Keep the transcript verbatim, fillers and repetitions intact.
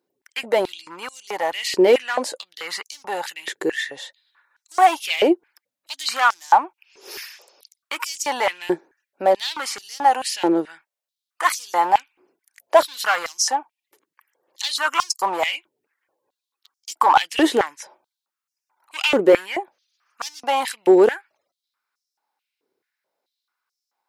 Ik ben jullie nieuwe lerares Nederlands op deze inburgeringscursus. Hoe heet jij? Wat is jouw naam? Ik heet Jelenne. Mijn naam is Jelenne Roesanova. Dag Jelenne. Dag mevrouw Jansen. Uit welk land kom jij? Ik kom uit Rusland. Hoe oud ben je? Wanneer ben je geboren?